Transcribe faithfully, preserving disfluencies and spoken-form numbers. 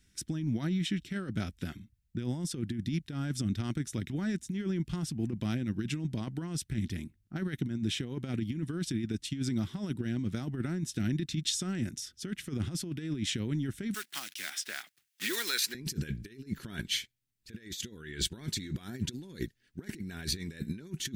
explain why you should care about them. They'll also do deep dives on topics like why it's nearly impossible to buy an original Bob Ross painting. I recommend the show about a university that's using a hologram of Albert Einstein to teach science. Search for the Hustle Daily Show in your favorite podcast app. You're listening to the Daily Crunch. Today's story is brought to you by Deloitte, recognizing that no two